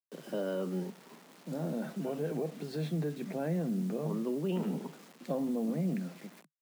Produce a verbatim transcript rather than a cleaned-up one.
Um, ah, what what position did you play in, Bill? On the wing. On the wing.